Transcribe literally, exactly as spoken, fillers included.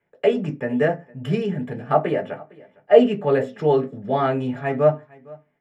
ꯑꯩꯒꯤ ꯇꯟꯗ ꯘꯤ ꯍꯟꯊꯅ ꯍꯥꯞꯄ ꯌꯥꯗ꯭ꯔꯥ? ꯑꯩꯒꯤ ꯀꯣꯂꯦꯁꯇ꯭ꯔꯣꯜ ꯋꯥꯡꯉꯤ ꯍꯥꯏꯕ